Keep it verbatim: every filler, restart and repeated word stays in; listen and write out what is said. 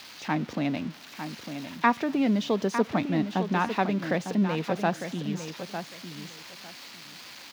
Time planning. Time planning. After the initial disappointment the initial of not having Chris and Maeve with us eased,